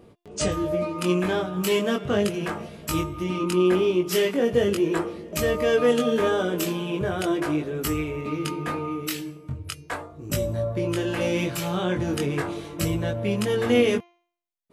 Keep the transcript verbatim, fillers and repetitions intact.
ಚೆಲ್ವಿ ನಿನ್ನ ನೆನಪಲಿ ಇದ್ದೀನಿ ಜಗದಲ್ಲಿ, ಜಗವೆಲ್ಲ ನೀನಾಗಿರುವೆ. ನೆನಪಿನಲ್ಲೇ ಹಾಡುವೆ, ನೆನಪಿನಲ್ಲೇ